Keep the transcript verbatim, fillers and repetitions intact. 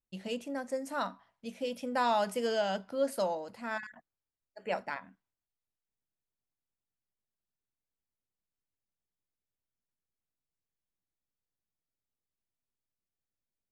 你可以听到真唱，你可以听到这个歌手他的表达。